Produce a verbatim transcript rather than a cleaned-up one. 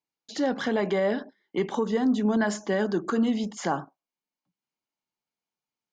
Achetées après la guerre et proviennent du monastère de Konevitsa.